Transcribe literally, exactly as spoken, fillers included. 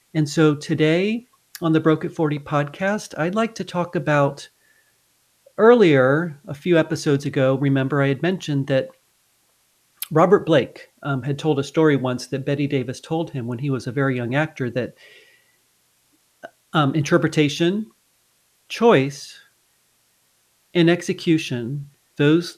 And so today on the Broke at forty podcast, I'd like to talk about earlier, a few episodes ago, remember I had mentioned that Robert Blake um, had told a story once that Bette Davis told him when he was a very young actor that um, interpretation, choice, and execution, those